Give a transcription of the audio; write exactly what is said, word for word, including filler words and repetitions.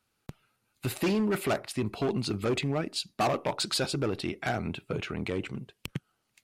The theme reflects the importance of voting rights, ballot box accessibility, and voter engagement.